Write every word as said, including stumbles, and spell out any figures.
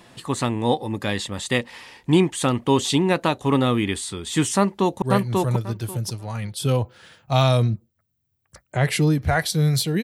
彦さんをお迎えしまして、妊婦さんと新型コロナウイルス、出産と子担当、Right in front of the defensive line. So, um, actually, Paxton and Surreal